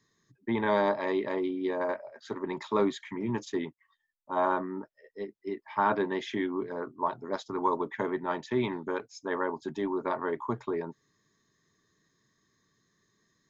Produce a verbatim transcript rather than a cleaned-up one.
being a, a, a, a sort of an enclosed community, um, it, it had an issue uh, like the rest of the world with COVID nineteen, but they were able to deal with that very quickly. And